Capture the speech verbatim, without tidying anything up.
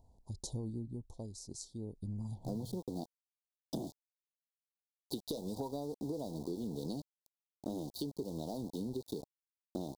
I tell you, your place is here in my heart. 面白くない。うん。ちっちゃいミホガぐらいのグリーンでね。うん。シンプルなラインでいいんですよ。うん。